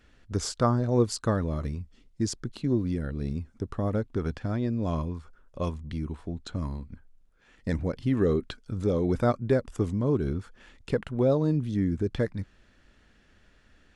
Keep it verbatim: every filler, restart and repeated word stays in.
The style of Scarlatti is peculiarly the product of Italian love of beautiful tone, and what he wrote, though without depth of motive, kept well in view the technical